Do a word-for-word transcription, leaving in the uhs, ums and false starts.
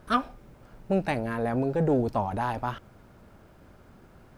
เอ้ามึงแต่งงานแล้วมึงก็ดูต่อได้ปะ